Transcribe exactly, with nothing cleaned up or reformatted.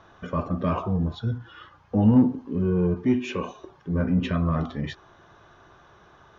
təlifatına daxil olması onun bir çox imkanlarını genişləyir.